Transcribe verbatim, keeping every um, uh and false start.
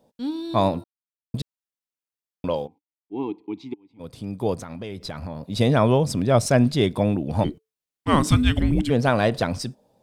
嗯。哦，楼，我有我记得我以前有听过长辈讲哦，以前想说什么叫三界公炉哈，那三界公炉基本上来讲是